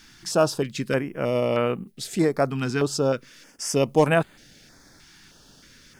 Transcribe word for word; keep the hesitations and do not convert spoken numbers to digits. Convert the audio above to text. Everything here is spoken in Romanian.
Sas, felicitări, fie ca Dumnezeu să, să pornească